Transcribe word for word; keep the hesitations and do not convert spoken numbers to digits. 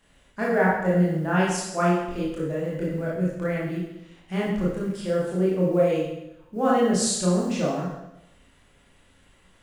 I wrapped them in nice white paper that had been wet with brandy and put them carefully away, one in a stone jar,